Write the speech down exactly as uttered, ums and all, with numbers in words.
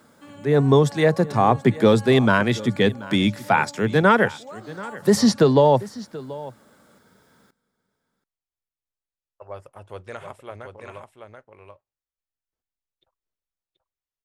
They are mostly at the top because they manage to get big faster than others. This is the law of طب هتودينا حفلة هناك ولا لا؟